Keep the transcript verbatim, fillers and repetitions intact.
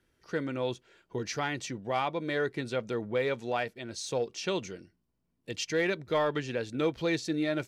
criminals who are trying to rob Americans of their way of life and assault children. It's straight up garbage. It has no place in the N F